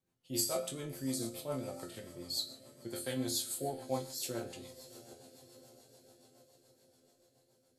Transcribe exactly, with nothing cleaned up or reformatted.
He sought to increase employment opportunities with the famous four-point strategy.